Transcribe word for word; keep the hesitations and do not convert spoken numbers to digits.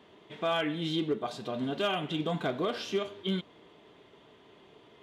pas lisible par cet ordinateur. On clique donc à gauche sur Initialize.